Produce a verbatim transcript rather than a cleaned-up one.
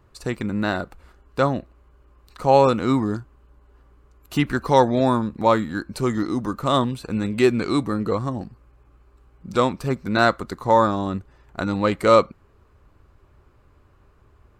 He's taking a nap. Don't. Call an Uber. Keep your car warm while you're until your Uber comes, and then get in the Uber and go home. Don't take the nap with the car on and then wake up